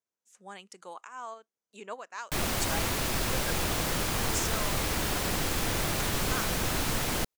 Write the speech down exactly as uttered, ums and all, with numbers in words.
wanting to go out, you know what out is, right? So, ah,